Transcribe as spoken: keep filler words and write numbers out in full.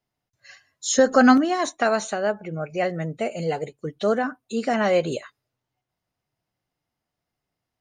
Su economía está basada primordialmente en la agricultura y ganadería.